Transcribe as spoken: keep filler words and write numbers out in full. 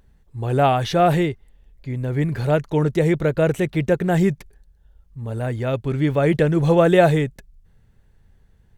मला आशा आहे की नवीन घरात कोणत्याही प्रकारचे कीटक नाहीत. मला यापूर्वी वाईट अनुभव आले आहेत.